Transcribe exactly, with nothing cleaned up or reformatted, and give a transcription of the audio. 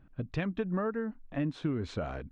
attempted murder, and suicide.